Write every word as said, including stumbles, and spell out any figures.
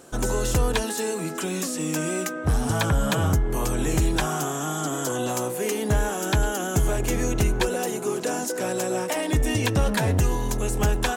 Go show them say we crazy. Ah, Paulina, Lovina. If I give you the bola, you go dance kalala. Anything you talk, I do. Where's my time?